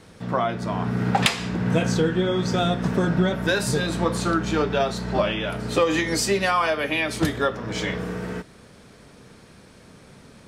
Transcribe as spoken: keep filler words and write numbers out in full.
prides off. Is that Sergio's uh, preferred grip? This is what Sergio does play, yes. So as you can see now, I have a hands-free gripping machine.